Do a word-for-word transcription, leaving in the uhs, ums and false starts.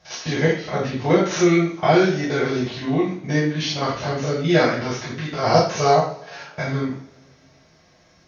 direkt an die Wurzeln all jeder Religion, nämlich nach Tansania, in das Gebiet Ahadza, einem